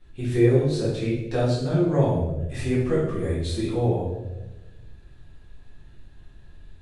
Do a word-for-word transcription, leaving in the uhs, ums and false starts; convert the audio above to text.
He feels that he does no wrong if he appropriates the ore.